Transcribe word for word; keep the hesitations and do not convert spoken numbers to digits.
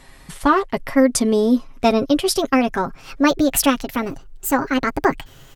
thought occurred to me that an interesting article might be extracted from it, so I bought the book.